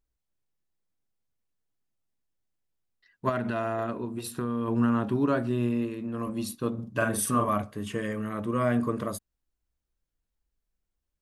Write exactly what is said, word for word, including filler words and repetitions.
Guarda, ho visto una natura che non ho visto da nessuna parte, cioè una natura incontrastata.